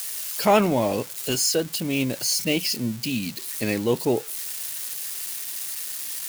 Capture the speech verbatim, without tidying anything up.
Conwal is said to mean "snakes indeed" in a local